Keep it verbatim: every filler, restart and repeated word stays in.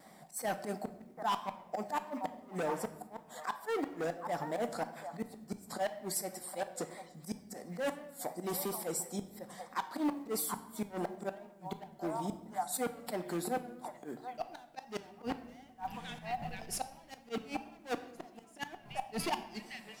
Certains couples ont accompagné leurs enfants afin de leur permettre de se distraire pour cette fête dite de l'effet festif, a pris des structures de la Covid sur quelques-uns d'entre eux. Je suis